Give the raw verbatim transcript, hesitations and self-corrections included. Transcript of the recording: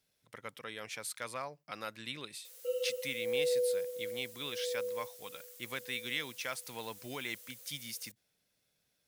про которую я вам сейчас сказал, она длилась четыре месяца, и в ней было шестьдесят два хода. И в этой игре участвовало более пятьдесят